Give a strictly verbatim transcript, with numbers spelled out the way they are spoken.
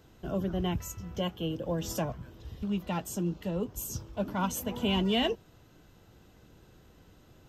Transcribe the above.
over the next decade or so. We've got some goats across the canyon.